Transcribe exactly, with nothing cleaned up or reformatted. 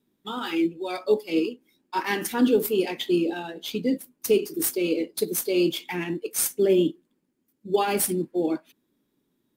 mind were okay. Uh, and Tan Jofi actually, uh, she did take to the stage to the stage and explain why Singapore